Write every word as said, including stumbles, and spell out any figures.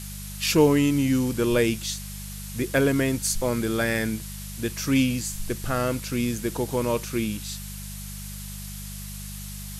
showing you the lakes, the elements on the land, the trees, the palm trees, the coconut trees.